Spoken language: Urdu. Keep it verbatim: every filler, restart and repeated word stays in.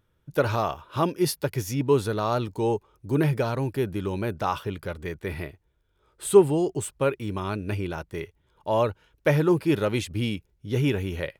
طرح ہم اس تکذیب و ضلال کو گنہگاروں کے دلوں میں داخل کر دیتے ہیں، سو وہ اس پر ایمان نہیں لاتے اور پہلوں کی روش بھی یہی رہی ہے۔